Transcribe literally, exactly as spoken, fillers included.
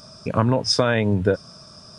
I'm not saying that